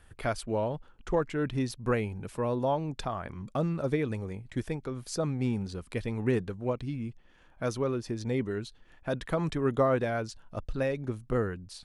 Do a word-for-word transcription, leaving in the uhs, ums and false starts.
Caswall tortured his brain for a long time, unavailingly, to think of some means of getting rid of what he, as well as his neighbors, had come to regard as a plague of birds.